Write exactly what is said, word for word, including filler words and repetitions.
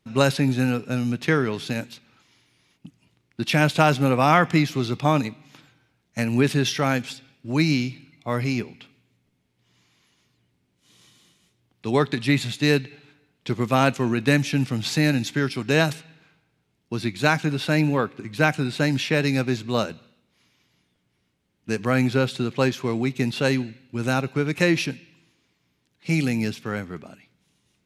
blessings in a, in a material sense. The chastisement of our peace was upon him, and with his stripes we are healed. The work that Jesus did to provide for redemption from sin and spiritual death was exactly the same work, exactly the same shedding of his blood that brings us to the place where we can say without equivocation, healing is for everybody.